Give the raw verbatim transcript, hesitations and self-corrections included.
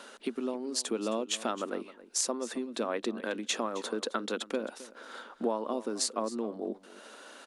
He belongs to a large family, some of whom died in early childhood and at birth, while others are normal.